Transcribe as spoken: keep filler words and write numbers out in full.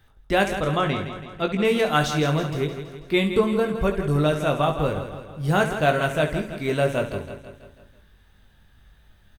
त्याचप्रमाणे आग्नेय आशियामध्ये केंटोंगन फट ढोलाचा वापर ह्याच कारणासाठी केला जातो.